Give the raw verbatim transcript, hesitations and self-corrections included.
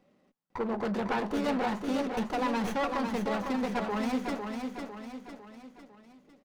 Como contrapartida, en Brasil está la mayor concentración de japoneses